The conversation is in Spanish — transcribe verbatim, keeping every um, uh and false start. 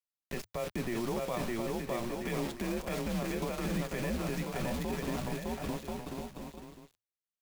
es parte de Europa, de Europa, pero ustedes están en una diferente, diferente de nosotros.